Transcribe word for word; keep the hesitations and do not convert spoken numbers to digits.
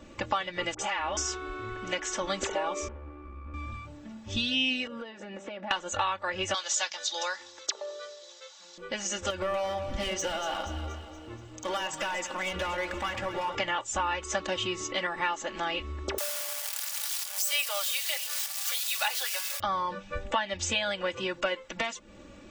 to find him in his house, next to Link's house. He lives in the same house as Aqua. He's on the second floor. This is the girl, his, uh, the last guy's granddaughter. You can find her walking outside. Sometimes she's in her house at night. Seagulls, you can, you actually can, um, find them sailing with you, but the best